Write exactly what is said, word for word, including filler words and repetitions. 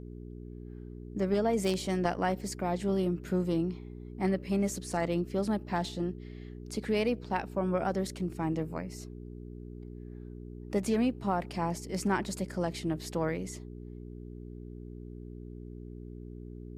The realization that life is gradually improving and the pain is subsiding fuels my passion to create a platform where others can find their voice. The Dear Me podcast is not just a collection of stories.